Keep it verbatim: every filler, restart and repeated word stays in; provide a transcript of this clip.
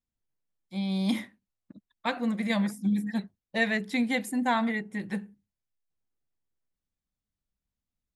İyi. Bak bunu biliyormuşsun biz. Evet, çünkü hepsini tamir ettirdim.